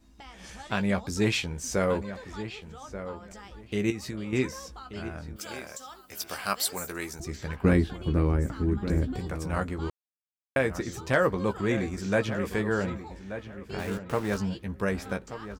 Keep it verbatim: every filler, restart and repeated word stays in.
any opposition. So, any opposition. So it is who he is. And uh, it's perhaps one of the reasons he's been a great, although I, I would uh, think that's an arguable. Yeah, it's, it's a terrible look, really. He's a legendary figure, and uh, he probably hasn't embraced that